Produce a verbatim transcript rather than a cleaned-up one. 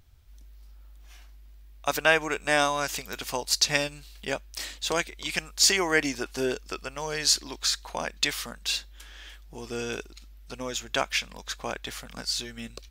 I've enabled it now. I think the default's ten. Yep. So I, you can see already that the that the noise looks quite different, or the the noise reduction looks quite different. Let's zoom in.